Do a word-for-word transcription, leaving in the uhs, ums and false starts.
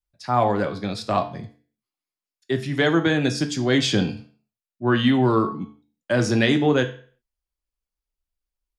tower that was going to stop me. If you've ever been in a situation where you were as enabled at